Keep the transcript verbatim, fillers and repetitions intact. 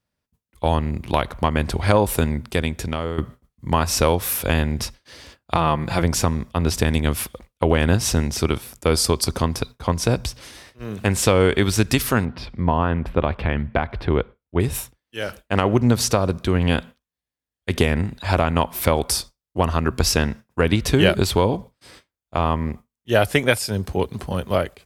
on like my mental health and getting to know myself and um, having some understanding of awareness and sort of those sorts of con- concepts. Mm. And so it was a different mind that I came back to it with. Yeah. And I wouldn't have started doing it again had I not felt one hundred percent ready to yeah. as well. Um, yeah, I think that's an important point. Like